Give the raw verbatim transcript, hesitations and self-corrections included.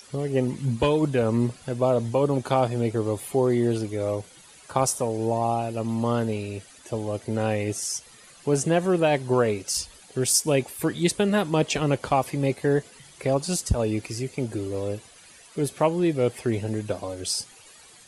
Fucking Bodum. I bought a Bodum coffee maker about four years ago. Cost a lot of money to look nice. Was never that great. There's like, for you spend that much on a coffee maker. Okay, I'll just tell you because you can Google it. It was probably about three hundred dollars.